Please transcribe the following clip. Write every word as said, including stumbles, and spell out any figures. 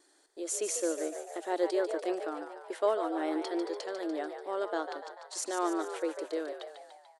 You see, Sylvie, I've had a deal to think on. Before long I intended telling you all about it. Just now I'm not free to do it.